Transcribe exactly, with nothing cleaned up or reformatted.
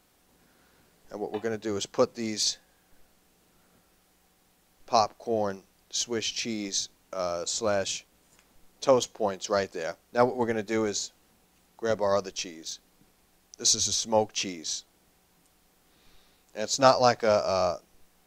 And what we're going to do is put these popcorn Swiss cheese uh, slash toast points right there. Now what we're going to do is grab our other cheese. This is a smoked cheese. And it's not like a, a